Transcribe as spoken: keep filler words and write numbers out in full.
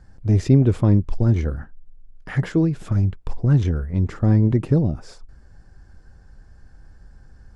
They seem to find pleasure, actually find pleasure in trying to kill us.